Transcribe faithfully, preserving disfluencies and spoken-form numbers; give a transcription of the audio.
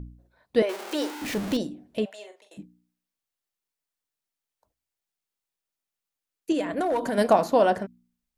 对 B 是 B，A B 的 B。D 啊，那我可能搞错了，可能